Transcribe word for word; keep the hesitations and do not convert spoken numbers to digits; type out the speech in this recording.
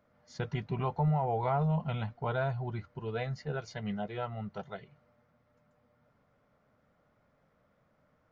Se tituló como abogado en la Escuela de Jurisprudencia del Seminario de Monterrey.